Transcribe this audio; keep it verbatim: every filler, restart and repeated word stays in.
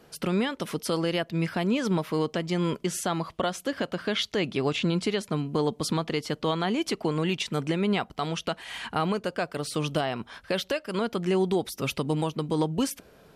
инструментов и целый ряд механизмов, и вот один из самых простых — это хэштеги. Очень интересно было посмотреть эту аналитику, ну, лично для меня, потому что мы-то как рассуждаем? Хэштег, ну, это для удобства, чтобы можно было быстро